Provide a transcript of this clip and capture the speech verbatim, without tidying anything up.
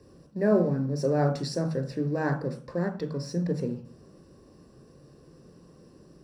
No one was allowed to suffer through lack of practical sympathy.